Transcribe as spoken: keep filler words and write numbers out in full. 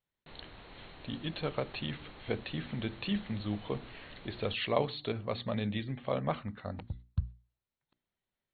Die iterativ vertiefende Tiefensuche ist das Schlauste, was man in diesem Fall machen kann.